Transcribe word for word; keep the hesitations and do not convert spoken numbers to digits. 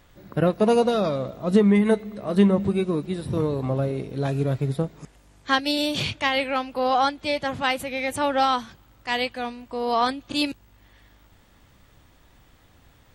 र कता कता अझै मेहनत अझै नपुगेको हो कि जस्तो मलाई लागिराखेको छ। हामी कार्यक्रमको अन्त्यतर्फ आइसकेका छौं र कार्यक्रमको अन्तिम